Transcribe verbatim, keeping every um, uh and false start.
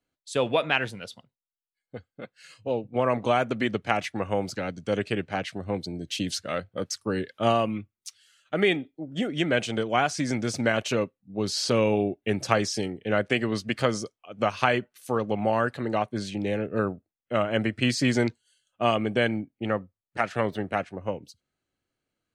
So what matters in this one? Well, one, I'm glad to be the Patrick Mahomes guy, the dedicated Patrick Mahomes and the Chiefs guy. That's great. Um, I mean, you you mentioned it. Last season, this matchup was so enticing, and I think it was because the hype for Lamar coming off his unanimous or uh, M V P season, um, and then you know Patrick Mahomes being Patrick Mahomes.